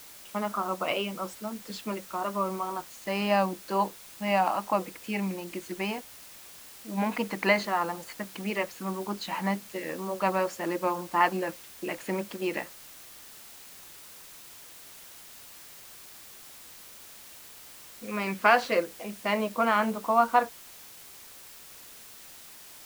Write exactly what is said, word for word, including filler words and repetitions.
شحنة كهربائيًا أصلًا تشمل الكهربا والمغناطيسية والضوء، وهي أقوى بكتير من الجاذبية، وممكن تتلاشى على مسافات كبيرة بسبب وجود شحنات موجبة وسالبة ومتعادلة في الأجسام الكبيرة. ما ينفعش الإنسان يكون عنده قوة خارقة.